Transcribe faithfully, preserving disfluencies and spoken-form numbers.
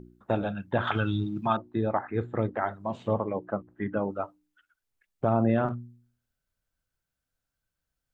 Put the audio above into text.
مثلا الدخل المادي راح يفرق عن مصر لو كنت في دولة ثانية.